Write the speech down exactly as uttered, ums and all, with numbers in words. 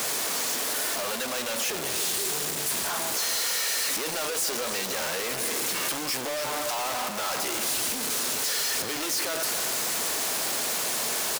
ale nemají nadšení. Jedna vec se zamieňaj, túžba a nádej. Biblická